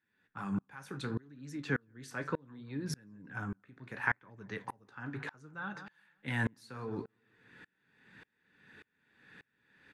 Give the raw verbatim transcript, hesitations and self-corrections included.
Um, passwords are really easy to recycle and reuse, and um, people get hacked all the day, all the time because of that. And so